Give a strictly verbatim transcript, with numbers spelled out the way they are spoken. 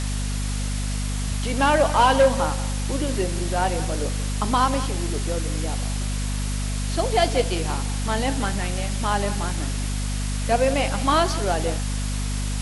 ဒီမှာတော့အားလုံးဟာဥဒုဇဉ်လူသားတွေမလို့အမှားမရှိဘူးလို့ပြောလို့မရပါဘူးဆုံးဖြတ်ချက်တွေဟာမှန်လဲမှန်နိုင်တယ်မှားလဲမှားနိုင်တယ်ဒါပေမဲ့အမှားဆိုတာလဲ